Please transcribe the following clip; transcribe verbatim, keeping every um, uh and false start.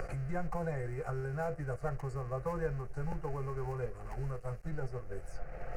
I bianconeri, allenati da Franco Salvatori, hanno ottenuto quello che volevano, una tranquilla salvezza.